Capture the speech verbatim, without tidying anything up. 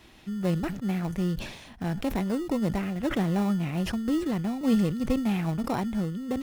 Về mắt nào thì, ờ, cái phản ứng của người ta là rất là lo ngại, không biết là nó nguy hiểm như thế nào, nó có ảnh hưởng đến